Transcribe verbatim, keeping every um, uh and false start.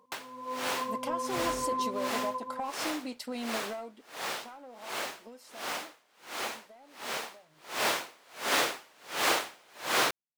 The castle was situated at the crossing between the road Charleroi-Bruxelles and then